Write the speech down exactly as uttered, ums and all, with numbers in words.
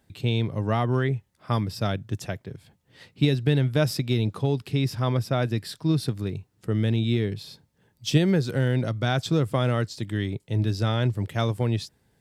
became a robbery homicide detective. He has been investigating cold case homicides exclusively for many years. Jim has earned a Bachelor of Fine Arts degree in design from California State.